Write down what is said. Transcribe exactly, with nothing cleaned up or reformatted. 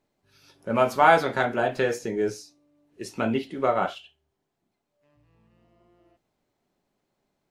Wenn man es weiß und kein Blindtesting ist, ist man nicht überrascht.